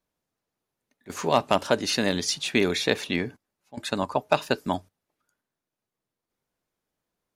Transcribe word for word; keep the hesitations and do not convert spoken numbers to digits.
Le four à pain traditionnel situé au chef-lieu fonctionne encore parfaitement.